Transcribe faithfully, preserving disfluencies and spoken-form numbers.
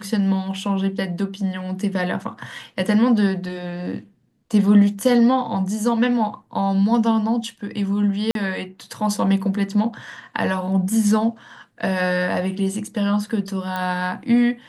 fonctionnement, changer peut-être d'opinion, tes valeurs. Enfin, il y a tellement de, de... T'évolues tellement en dix ans, même en, en moins d'un an, tu peux évoluer euh, et te transformer complètement. Alors en dix ans, euh, avec les expériences que tu auras eues,